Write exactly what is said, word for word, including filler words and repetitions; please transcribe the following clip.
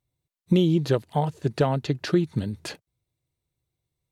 Needs of orthodontic treatment.